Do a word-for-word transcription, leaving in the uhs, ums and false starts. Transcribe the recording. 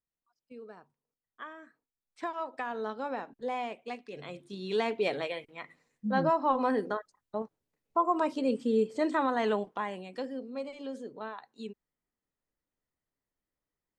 ฟิลแบบอ่ะชอบกันแล้วก็แบบแลกแลกเปลี่ยนไอจีแลกเปลี่ยนอะไรกันอย่างเงี้ยแล้วก็พอมาถึงตอนเช้าพ่อก็มาคิดอีกทีฉันทำอะไรลงไปอย่างเงี้ยก็คือไม่ได้รู้สึกว่าอิน